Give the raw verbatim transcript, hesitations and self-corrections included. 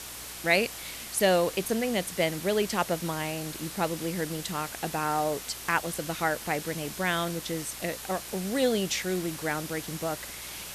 right? So it's something that's been really top of mind. You probably heard me talk about Atlas of the Heart by Brené Brown, which is a, a really, truly groundbreaking book.